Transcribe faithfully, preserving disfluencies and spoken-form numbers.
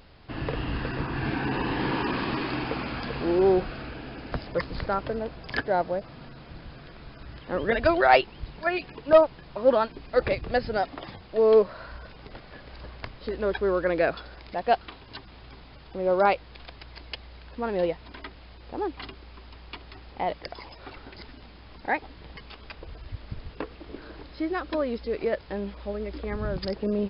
Ooh. Supposed to stop in the driveway. And we're gonna go right. Wait, no, hold on. Okay, messing up. Whoa. She didn't know which way we were gonna go. Back up. I'm gonna go right. Come on, Amelia. Come on. Add it, girl. Alright. She's not fully used to it yet, and holding a camera is making me